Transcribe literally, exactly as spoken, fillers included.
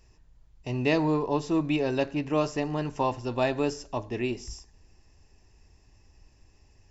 And there will also be a lucky draw segment for survivors of the race.